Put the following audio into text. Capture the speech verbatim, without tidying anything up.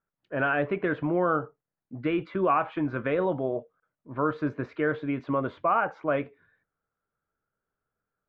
And I think there's more day two options available versus the scarcity at some other spots. Like,